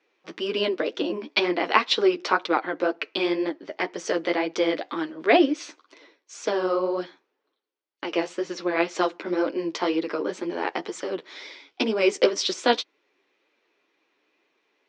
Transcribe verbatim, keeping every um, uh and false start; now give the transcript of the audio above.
The Beauty in Breaking, and I've actually talked about her book in the episode that I did on race, so I guess this is where I self-promote and tell you to go listen to that episode. Anyways, it was just such